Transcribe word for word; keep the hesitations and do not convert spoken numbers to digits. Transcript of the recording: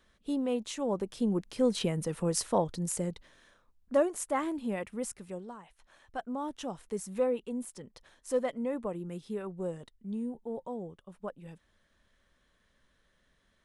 He made sure the king would kill Qianzhou for his fault and said, "Don't stand here at risk of your life, but march off this very instant so that nobody may hear a word, new or old, of what you have."